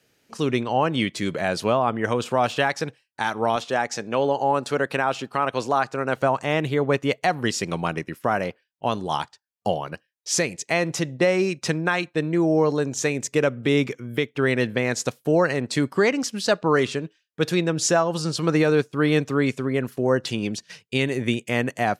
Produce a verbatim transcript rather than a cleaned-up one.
including on YouTube as well. I'm your host, Ross Jackson, at Ross Jackson Nola on Twitter, Canal Street Chronicles, Locked On N F L, and here with you every single Monday through Friday on Locked On Saints. And today, tonight, the New Orleans Saints get a big victory and advance to four and two, creating some separation between themselves and some of the other three and three, three and four teams in the N F